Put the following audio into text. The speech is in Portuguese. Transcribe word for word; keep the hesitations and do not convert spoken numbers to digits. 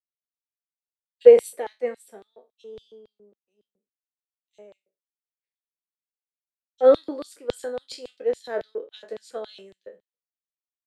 prestar atenção em, em é, ângulos que você não tinha prestado atenção ainda.